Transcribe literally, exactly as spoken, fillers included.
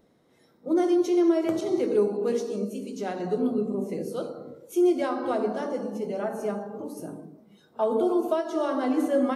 Una din cele mai recente preocupări științifice ale domnului profesor ține de actualitatea din Federația Rusă. Autorul face o analiză mai